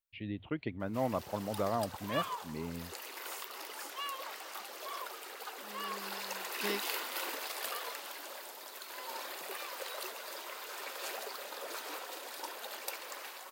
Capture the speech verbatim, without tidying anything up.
j'ai des trucs et que maintenant on apprend le mandarin en primaire, mais... Okay.